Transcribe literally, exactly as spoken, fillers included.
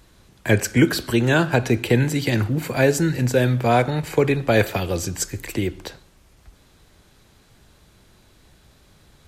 Als Glücksbringer hatte Ken sich ein Hufeisen in seinem Wagen vor den Beifahrersitz geklebt.